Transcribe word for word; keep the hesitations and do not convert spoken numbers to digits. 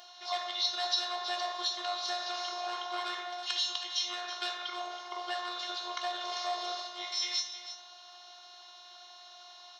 Administrația Europeană consideră Centrul Instrumentului și suficient pentru problemele de dezvoltare locală există.